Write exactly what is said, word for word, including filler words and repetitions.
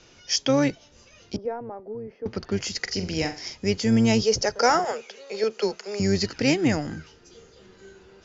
Что я могу еще подключить к тебе? Ведь у меня есть аккаунт YouTube Music Premium.